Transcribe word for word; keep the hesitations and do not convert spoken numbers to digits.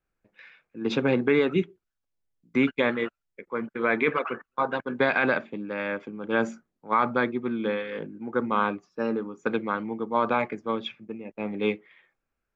اللي شبه البلية دي. دي كانت كنت بجيبها، كنت بقعد أعمل بيها قلق في ال- في المدرسة، وقعد بقى أجيب ال- الموجب مع السالب والسالب مع الموجب، وأقعد أعكس بقى وأشوف الدنيا هتعمل إيه.